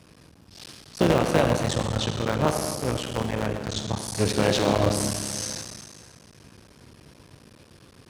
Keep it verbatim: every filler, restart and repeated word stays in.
それでは佐山選手の話を伺います。よろしくお願いいたします。よろしくお願いします。